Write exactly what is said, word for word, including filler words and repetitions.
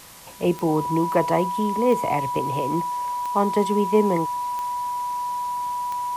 eu bod nhw gyda'i gilydd erbyn hyn, ond dydw i ddim yn